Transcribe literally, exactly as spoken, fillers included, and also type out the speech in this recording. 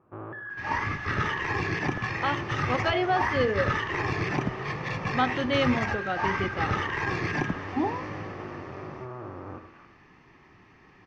あ、わかります。マット・デーモンとか出てた。